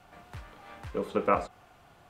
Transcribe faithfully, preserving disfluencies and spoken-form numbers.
You'll flip out